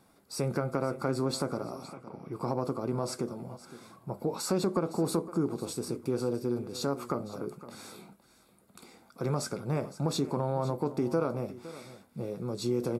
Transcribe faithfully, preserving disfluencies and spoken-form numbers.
戦艦から改造したから横幅とかありますけども、まあ、最初から高速空母として設計されてるんでシャープ感があるありますからね。もしこのまま残っていたらね、えーまあ、自衛隊